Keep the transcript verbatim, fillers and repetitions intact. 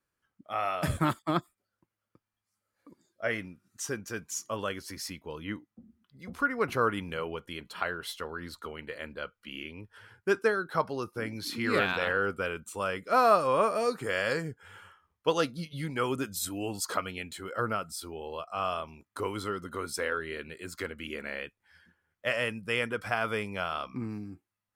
Uh, I mean, since it's a Legacy sequel, you you pretty much already know what the entire story is going to end up being. That there are a couple of things here yeah. and there that it's like, oh, okay. But, like, you, you know that Zool's coming into it, or not Zool, um, Gozer the Gozerian is going to be in it. And they end up having, um, mm.